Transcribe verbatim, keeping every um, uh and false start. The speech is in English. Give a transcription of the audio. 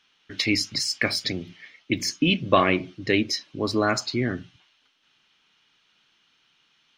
It tastes disgusting. Its eat-by date was last year.